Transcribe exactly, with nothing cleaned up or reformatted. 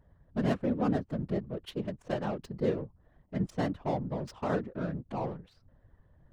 when every one of them did what she had set out to do, and sent home those hard-earned dollars.